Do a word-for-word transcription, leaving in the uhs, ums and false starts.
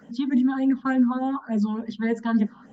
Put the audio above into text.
Alternative, die mir eingefallen war. Also ich will jetzt gar nicht